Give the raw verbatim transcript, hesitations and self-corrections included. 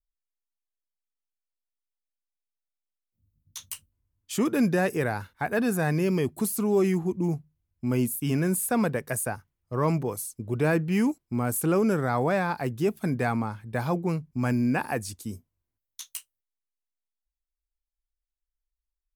Shuɗin da'ira haɗe da zane mai kusurwoyi huɗu mai tsinin sama da ƙasa, rhombus guda biyu masu launin rawaya a gefen dama da hagun manne a jiki.